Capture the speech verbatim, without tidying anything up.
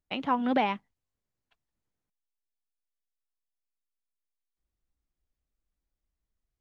bản thân nữa bà.